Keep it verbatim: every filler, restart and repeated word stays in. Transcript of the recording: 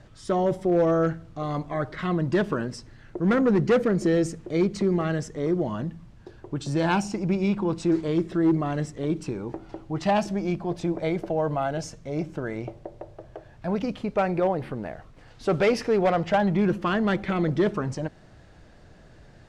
solve for um, our common difference. Remember, the difference is a two minus a one, which is, it has to be equal to a three minus a two, which has to be equal to a four minus a three. And we can keep on going from there. So basically, what I'm trying to do to find my common difference, and